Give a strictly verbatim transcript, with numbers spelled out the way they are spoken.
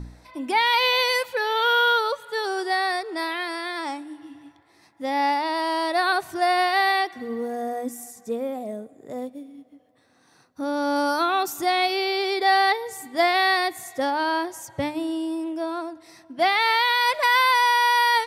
gave proof through the night that our flag was still there. Oh, say does that star-spangled banner